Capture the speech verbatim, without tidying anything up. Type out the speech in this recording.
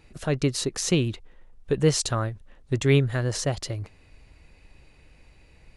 if I did succeed, but this time the dream had a setting.